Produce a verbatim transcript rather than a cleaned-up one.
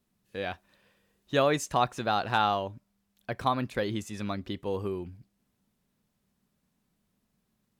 Yeah. He always talks about how a common trait he sees among people who